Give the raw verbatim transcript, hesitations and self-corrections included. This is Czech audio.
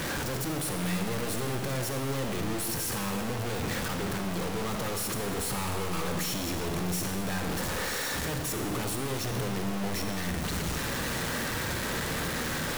Zatímco méně rozvinuté země by růst stále mohly, aby tamní obyvatelstvo dosáhlo na lepší životní standard. Praxe ukazuje, že to není možné.